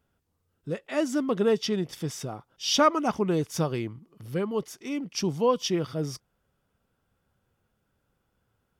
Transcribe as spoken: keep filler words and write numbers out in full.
לאיזה מגנט שהיא נתפסה, שם אנחנו נעצרים ומוצאים תשובות שיחזקו.